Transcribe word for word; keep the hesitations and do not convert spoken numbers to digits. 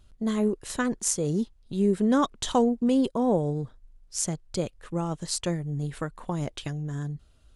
"Now, Fancy, you've not told me all," said Dick rather sternly for a quiet young man.